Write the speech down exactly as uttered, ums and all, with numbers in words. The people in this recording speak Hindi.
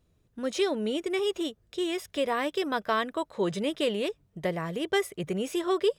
मुझे उम्मीद नहीं थी कि इस किराये के मकान को खोजने के लिए दलाली बस इतनी सी होगी!